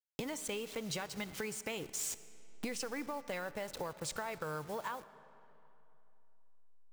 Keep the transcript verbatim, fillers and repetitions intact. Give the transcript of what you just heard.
in a safe and judgment-free space. Your cerebral therapist or prescriber will out